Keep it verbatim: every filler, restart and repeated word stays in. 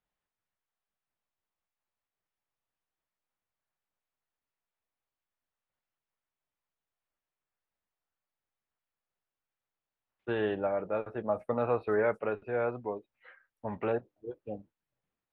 Sí, la verdad, sí, más con esa subida de precios, vos, completo.